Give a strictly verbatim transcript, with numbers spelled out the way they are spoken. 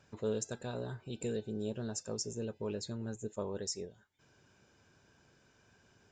fue destacada y que definieron las causas de la población más desfavorecida.